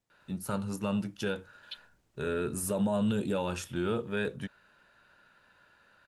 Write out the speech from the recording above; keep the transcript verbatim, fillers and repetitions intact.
İnsan hızlandıkça e, zamanı yavaşlıyor ve